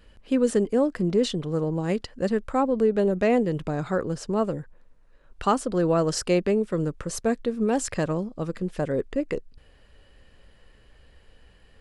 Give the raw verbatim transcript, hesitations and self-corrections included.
He was an ill-conditioned little mite that had probably been abandoned by a heartless mother, possibly while escaping from the prospective mess kettle of a Confederate picket.